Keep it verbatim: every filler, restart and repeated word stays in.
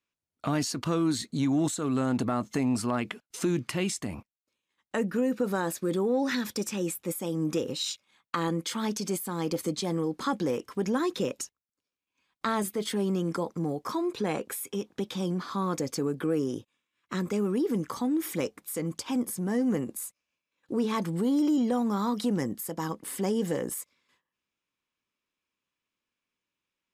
I suppose you also learned about things like food tasting. A group of us would all have to taste the same dish and try to decide if the general public would like it. As the training got more complex, it became harder to agree, and there were even conflicts and tense moments. We had really long arguments about flavours.